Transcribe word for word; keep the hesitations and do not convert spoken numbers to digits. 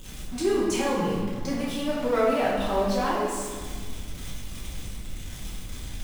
Do tell me, did the King of Barovia apologize?